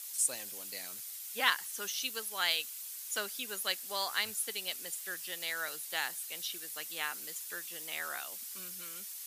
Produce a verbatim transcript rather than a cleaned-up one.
slammed one down. Yeah, so she was like, so he was like, well, I'm sitting at Mister Gennaro's desk. And she was like, yeah, Mister Gennaro. Mm-hmm.